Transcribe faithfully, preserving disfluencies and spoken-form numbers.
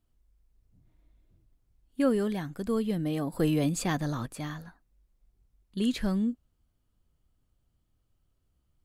又有两个多月没有回原下的老家了，离城